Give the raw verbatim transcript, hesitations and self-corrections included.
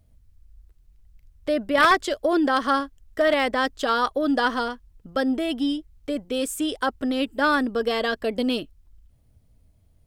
ते ब्याह् च होंदा हा घरै दा चाऽ होंदा हा बंदे गी ते देसी अपने ड्हान बगैरा कड्ढने